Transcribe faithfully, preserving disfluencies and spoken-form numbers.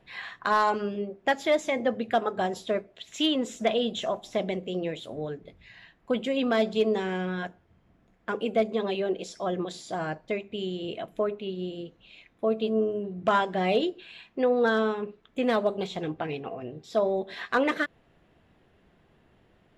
Um, Tatsuya Sendo become a gangster since the age of seventeen years old. Could you imagine na ang edad niya ngayon is almost uh, thirty, forty, fourteen bagay nung uh, tinawag na siya ng Panginoon. So, ang naka